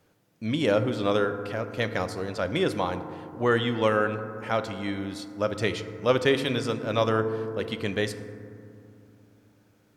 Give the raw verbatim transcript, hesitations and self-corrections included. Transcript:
Mia, who's another camp counselor inside Mia's mind, where you learn how to use levitation. Levitation is an, another, like you can basically